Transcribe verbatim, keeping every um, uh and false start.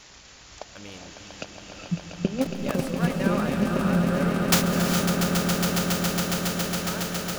I mean, yeah, so right now I am